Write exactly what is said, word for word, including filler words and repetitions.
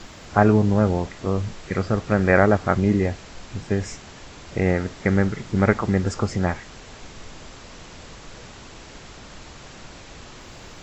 algo nuevo, quiero, quiero sorprender a la familia. Entonces, eh, ¿qué, me, ¿qué me recomiendas cocinar?